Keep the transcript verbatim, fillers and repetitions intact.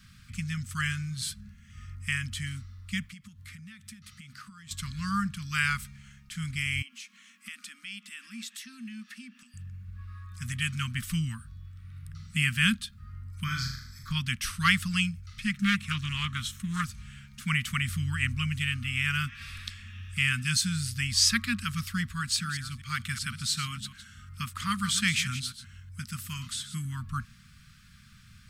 making them friends, and to get people connected, to be encouraged to learn, to laugh, to engage, and to meet at least two new people that they didn't know before. The event was called the Trifling Picnic, held on August fourth, twenty twenty-four in Bloomington, Indiana. And this is the second of a three-part series of podcast episodes of conversations with the folks who were